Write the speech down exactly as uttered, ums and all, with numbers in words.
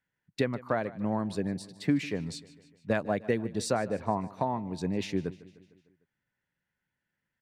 democratic norms and institutions that, like, they would decide that Hong Kong was an issue that